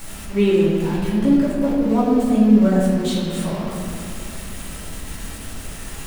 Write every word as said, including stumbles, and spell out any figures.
Really, I can think of but one thing worth wishing for.